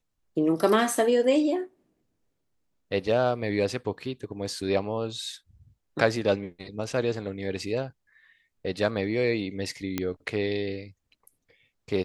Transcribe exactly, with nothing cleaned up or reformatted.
¿Y nunca más has sabido de ella? Ella me vio hace poquito, como estudiamos casi las mismas áreas en la universidad. Ella me vio y me escribió que, que